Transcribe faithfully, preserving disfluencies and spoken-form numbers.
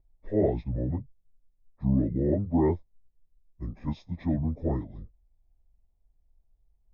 paused a moment, drew a long breath, and kissed the children quietly.